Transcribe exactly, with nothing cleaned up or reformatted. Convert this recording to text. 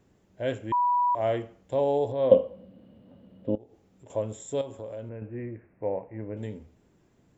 As I told her to conserve her energy for evening.